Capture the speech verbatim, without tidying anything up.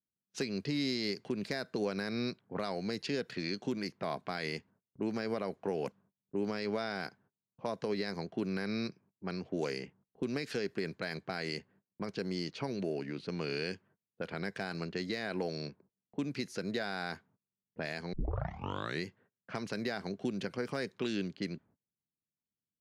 สิ่งที่คุณแก้ตัวนั้นเราไม่เชื่อถือคุณอีกต่อไปรู้ไหมว่าเราโกรธรู้ไหมว่าข้อโต้แย้งของคุณนั้นมันห่วยคุณไม่เคยเปลี่ยนแปลงไปมักจะมีช่องโหว่อยู่เสมอสถานการณ์มันจะแย่ลงคุณผิดสัญญาแผลของคำสัญญาของคุณจะค่อยๆกลืนกิน